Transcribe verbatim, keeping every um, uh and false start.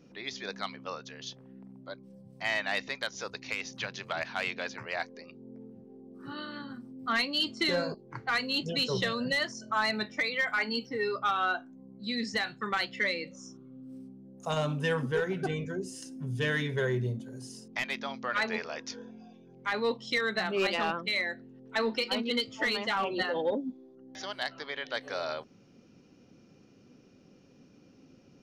There used to be the Kami villagers, but and I think that's still the case, judging by how you guys are reacting. I need to. Yeah. I need to be shown this. I'm a trader. I need to uh, use them for my trades. Um, they're very dangerous. Very, very dangerous. And they don't burn in daylight. I will cure them. Yeah. I don't care. I will get infinite trades out of them. Someone activated like a